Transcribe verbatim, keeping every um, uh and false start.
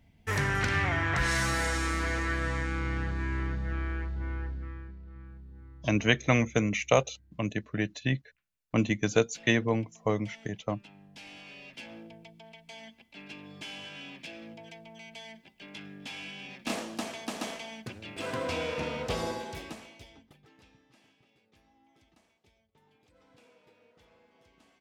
Entwicklungen finden statt, und die Politik und die Gesetzgebung folgen später.